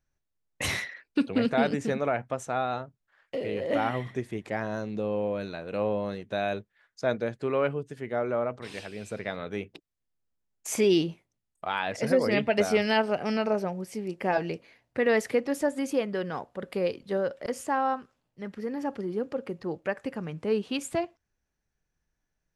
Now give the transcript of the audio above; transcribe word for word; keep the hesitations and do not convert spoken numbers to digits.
Tú me estabas diciendo la vez pasada que yo estaba justificando el ladrón y tal. O sea, entonces tú lo ves justificable ahora porque es alguien cercano a ti. Sí, Ah, eso es eso sí me pareció egoísta. una, ra- una razón justificable. Pero es que tú estás diciendo no, porque yo estaba, me puse en esa posición porque tú prácticamente dijiste